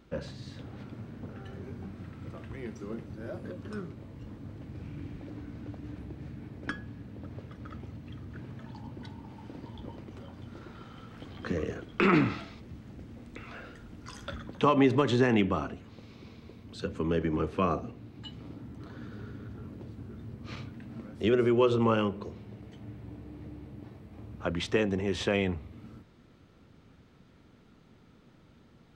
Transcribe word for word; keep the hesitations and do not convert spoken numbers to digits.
Yes. Talk me into it. Yeah. Okay. Taught me as much as anybody, except for maybe my father. Even if he wasn't my uncle, I'd be standing here saying,